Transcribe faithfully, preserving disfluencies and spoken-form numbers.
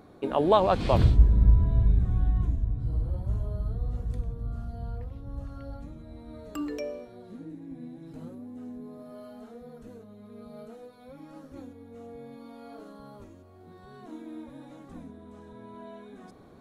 Allahu Akbar.